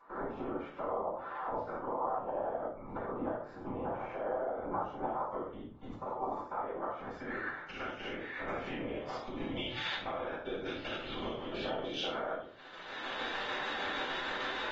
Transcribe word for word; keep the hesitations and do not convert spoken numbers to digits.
Kręciłeś to obserwowanie tego, jak zmienia się nasz nawyk i, i pozostaje właśnie z tych rzeczy na ziemi oskudnymi, ale też powiedziałeś, że